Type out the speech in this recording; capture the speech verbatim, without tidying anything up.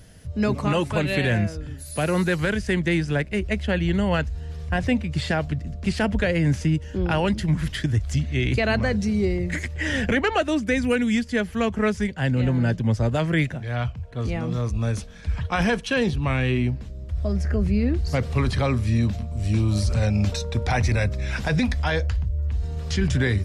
no confidence. no confidence. But on the very same day, he's like, hey, actually, you know what? I think Kishapuka A N C, mm. I want to move to the D A. Kerata D A. Remember those days when we used to have floor crossing? I know, yeah. no, South Africa. Yeah, because yeah. that was nice. I have changed my political views. My political view views and the party that I think I till today.